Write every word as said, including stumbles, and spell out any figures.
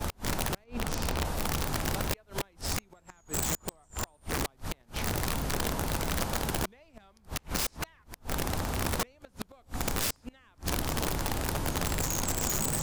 right? Let the other mice see what happens. You crawl, crawl through my pantry. Mayhem, Snap. Name is the book, Snap.